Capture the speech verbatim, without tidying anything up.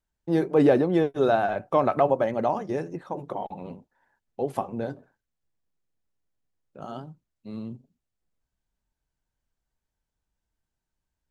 Như bây giờ giống như là con đặt đâu mà bạn ở đó vậy, chứ không còn bổn phận nữa. Đó. Ừ.